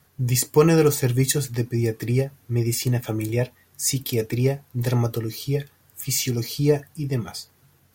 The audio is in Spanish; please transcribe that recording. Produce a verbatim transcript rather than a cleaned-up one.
Dispone de los servicios de Pediatría, Medicina Familiar, Psiquiatría, Dermatología, Fisiología y demás.